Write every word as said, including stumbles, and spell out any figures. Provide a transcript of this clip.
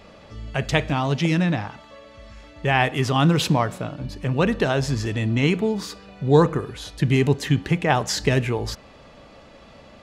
a technology in an app that is on their smartphones. And what it does is it enables workers to be able to pick out schedules.